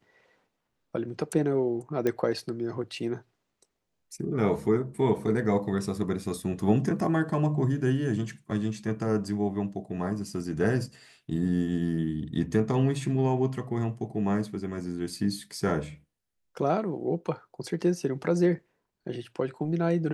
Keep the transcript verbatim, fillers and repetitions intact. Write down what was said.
vale muito a pena eu adequar isso na minha rotina. Sim, Léo, foi, pô, foi legal conversar sobre esse assunto. Vamos tentar marcar uma corrida aí, a gente, a gente tenta desenvolver um pouco mais essas ideias e, e tentar um estimular o outro a correr um pouco mais, fazer mais exercício. O que você acha? Claro, opa, com certeza seria um prazer. A gente pode combinar aí